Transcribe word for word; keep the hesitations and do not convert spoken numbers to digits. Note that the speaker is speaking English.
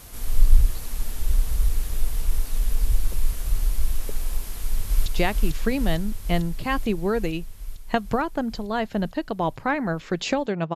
Jackie Freeman and Kathy Worthy have brought them to life in a pickleball primer for children of